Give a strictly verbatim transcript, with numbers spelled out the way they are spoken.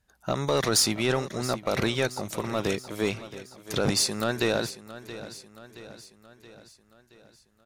Ambas recibieron una parrilla con forma de V, tradicional de Alfa.